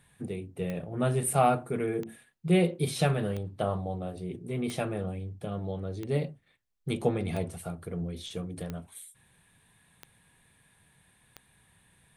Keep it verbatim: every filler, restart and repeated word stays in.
でいて、同じサークルでいち社目のインターンも同じ、でに社目のインターンも同じで、にこめに入ったサークルも一緒みたいな